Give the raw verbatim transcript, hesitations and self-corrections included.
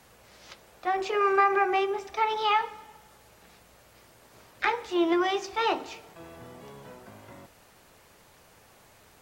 Don't you remember me, Mister Cunningham? I'm Jean Louise Finch.